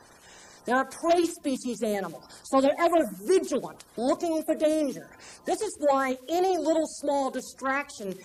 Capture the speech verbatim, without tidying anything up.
They're a prey species animal, so they're ever vigilant, looking for danger. This is why any little small distraction